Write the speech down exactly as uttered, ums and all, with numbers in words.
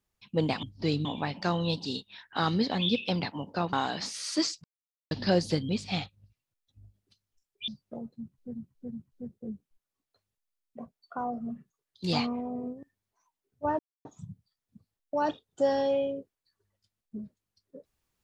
Mình đặt tùy một vài câu nha chị. Uh, Miss Oanh giúp em đặt một câu uh, sister cousin Miss ha. Đặt câu hả? Dạ. Uh, what what day